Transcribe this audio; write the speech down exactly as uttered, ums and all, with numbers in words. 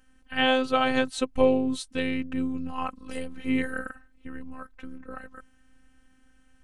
As I had supposed, they do not live here, he remarked to the driver.